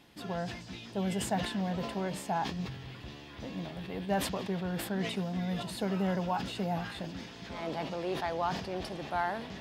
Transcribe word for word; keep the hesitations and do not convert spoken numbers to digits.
Where there was a section where the tourists sat, and you know, that's what we were referred to when we were just sort of there to watch the action. And I believe I walked into the bar